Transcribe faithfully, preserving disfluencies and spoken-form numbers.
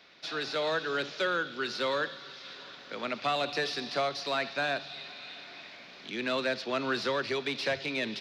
resort or a third resort. But when a politician talks like that, you know that's one resort he'll be checking into.